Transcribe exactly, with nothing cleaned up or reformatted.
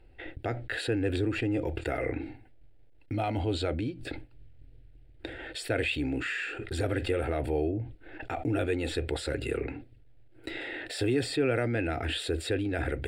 Pak se nevzrušeně optal. Mám ho zabít? Starší muž zavrtěl hlavou a unaveně se posadil. Svěsil ramena, až se celý nahrbil.